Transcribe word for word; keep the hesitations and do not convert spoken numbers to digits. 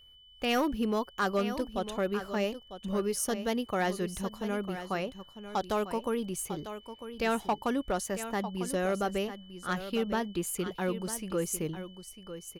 তেওঁ ভীমক আগন্তুক পথৰ বিষয়ে ভৱিষ্যদ্বাণী কৰা যুদ্ধখনৰ বিষয়ে সতৰ্ক কৰি দিছিল, তেওঁৰ সকলো প্ৰচেষ্টাত বিজয়ৰ বাবে আশীৰ্বাদ দিছিল আৰু গুচি গৈছিল।